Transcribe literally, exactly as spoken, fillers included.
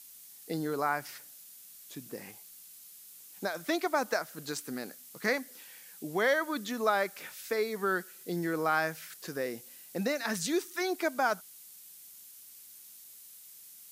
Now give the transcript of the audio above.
in your life today? Now, think about that for just a minute, okay? Where would you like favor in your life today? And then as you think about